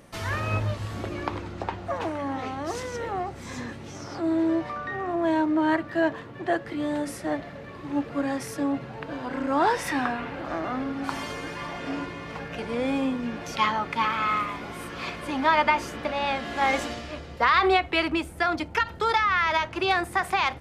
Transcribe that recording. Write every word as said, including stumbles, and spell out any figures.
Não é a marca da criança com o coração rosa? Grande algaz, senhora das trevas, dá-me a permissão de capturar a criança certa.